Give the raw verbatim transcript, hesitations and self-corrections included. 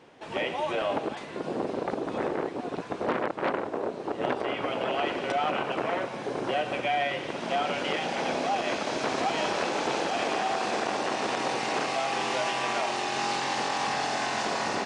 Gainesville. You'll see when the lights are out on the boat, there's the guy down on the end of the flag. Ryan, Ryan, Ryan, ready to go.